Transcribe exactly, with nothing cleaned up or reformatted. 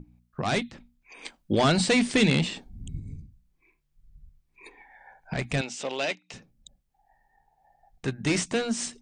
right? Once I finish, I can select the distance